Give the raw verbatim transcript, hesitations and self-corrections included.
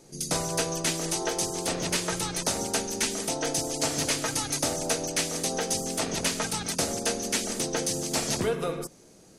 Rhythms.